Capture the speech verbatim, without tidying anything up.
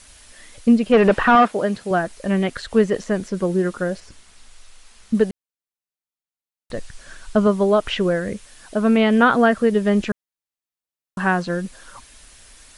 indicated a powerful intellect and an exquisite sense of the ludicrous. But the of a voluptuary, of a man not likely to venture hazard,